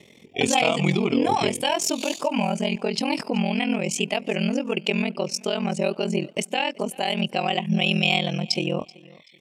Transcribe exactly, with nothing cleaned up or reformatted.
Estaba o sea, muy duro. No, okay. Estaba súper cómodo. O sea, el colchón es como una nubecita, pero no sé por qué me costó demasiado conseguir. Estaba acostada en mi cama a las nueve y media de la noche yo.